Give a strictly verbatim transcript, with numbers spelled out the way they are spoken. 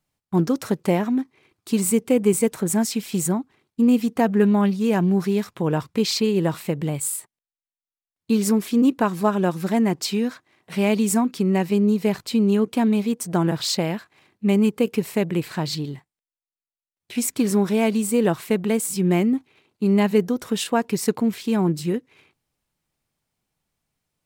En d'autres termes, qu'ils étaient des êtres insuffisants, inévitablement liés à mourir pour leurs péchés et leurs faiblesses. Ils ont fini par voir leur vraie nature, réalisant qu'ils n'avaient ni vertu ni aucun mérite dans leur chair, mais n'étaient que faibles et fragiles. Puisqu'ils ont réalisé leurs faiblesses humaines, ils n'avaient d'autre choix que se confier en Dieu,